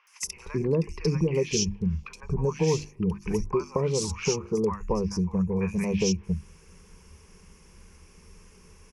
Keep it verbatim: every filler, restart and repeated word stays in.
Select a delegation to negotiate with the other socialist parties and organizations.